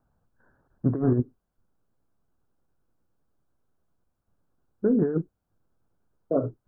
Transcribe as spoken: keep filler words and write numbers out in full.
Entendi. Beleza. Tá.